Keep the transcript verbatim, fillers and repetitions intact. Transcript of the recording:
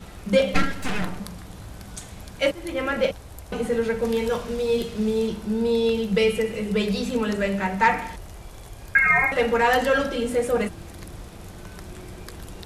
The Este se llama The y se los recomiendo mil, mil, mil veces. Es bellísimo, les va a encantar. Temporadas yo lo utilicé sobre